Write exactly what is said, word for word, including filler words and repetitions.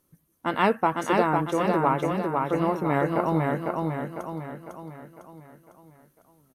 An Outback sedan joined the wagon for North America only.